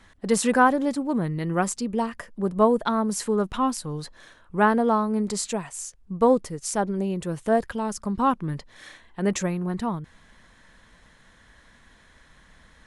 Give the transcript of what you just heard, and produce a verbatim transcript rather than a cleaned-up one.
A disregarded little woman in rusty black, with both arms full of parcels, ran along in distress, bolted suddenly into a third-class compartment, and the train went on.